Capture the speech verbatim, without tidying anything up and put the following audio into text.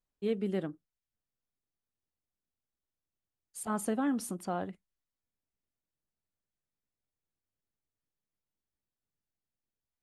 diyebilirim. Sen sever misin tarih?